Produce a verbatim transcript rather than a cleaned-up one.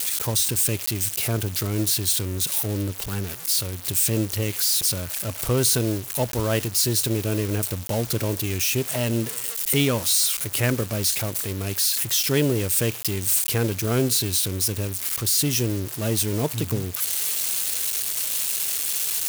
cost-effective counter-drone systems on the planet. So Defentex, it's a, a person-operated system. You don't even have to bolt it onto your ship. And E O S, a Canberra-based company, makes extremely effective counter-drone systems that have precision laser and optical